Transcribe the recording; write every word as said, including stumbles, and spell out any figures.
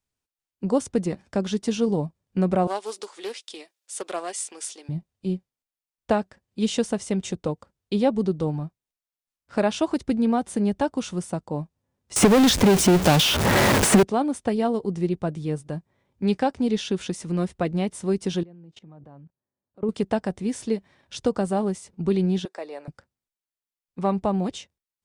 Господи, как же тяжело, набрала воздух в легкие, собралась с мыслями и... Так, еще совсем чуток, и я буду дома. Хорошо хоть подниматься не так уж высоко. Всего лишь третий этаж. Светлана стояла у двери подъезда, никак не решившись вновь поднять свой тяжеленный чемодан. Руки так отвисли, что, казалось, были ниже коленок. «Вам помочь?»